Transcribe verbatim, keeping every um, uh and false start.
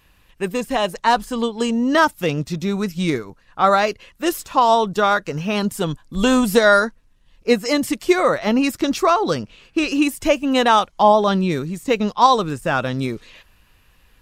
that this has absolutely nothing to do with you, all right? This tall, dark, and handsome loser is insecure, and he's controlling. He, he's taking it out all on you. He's taking all of this out on you.